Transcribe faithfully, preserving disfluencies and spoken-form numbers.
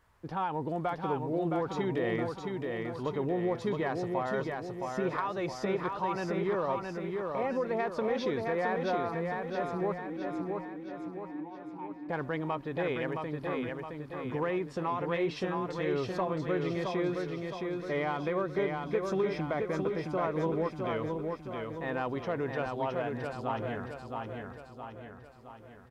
Time we're going back Time, to the World War Two days. World War Two days. Look at World War Two gasifiers. gasifiers. See how they saved the continent of Europe, and where they had some issues. They had some work. Kind of bring them up to date. Everything from grates and automation to solving bridging issues. And they were a good, good solution back then, but they still had a little work to do. And uh, we tried to adjust a lot of that in this design here.